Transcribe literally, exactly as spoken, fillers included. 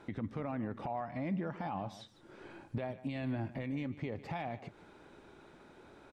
you can put on your car and your house that in an E M P attack,